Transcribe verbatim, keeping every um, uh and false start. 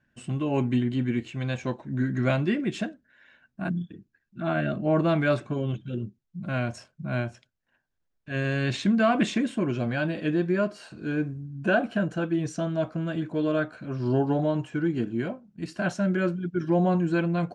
Konusunda o bilgi birikimine çok gü güvendiğim için, hani, aynen, oradan biraz konuşalım. Evet, evet. Eee, şimdi abi şey soracağım, yani edebiyat, eee, derken tabii insanın aklına ilk olarak ro roman türü geliyor. İstersen biraz böyle bir roman üzerinden